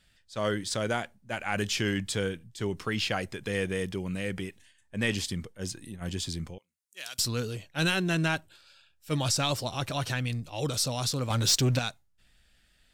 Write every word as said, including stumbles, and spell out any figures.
So so that that attitude to to appreciate that they're there doing their bit, and they're just imp- as you know just as important. Yeah, absolutely. And then, and then that for myself, like I, I came in older, so I sort of understood that